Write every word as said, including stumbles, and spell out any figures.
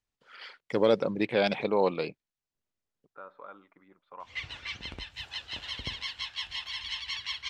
كبلد امريكا يعني حلوه ولا ايه؟ ده سؤال كبير بصراحة.